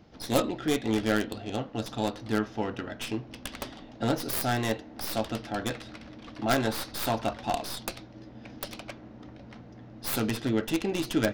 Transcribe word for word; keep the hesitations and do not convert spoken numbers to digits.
So let me create a new variable here. Let's call it therefore direction. And let's assign it self.target minus self.pos. So basically we're taking these two vectors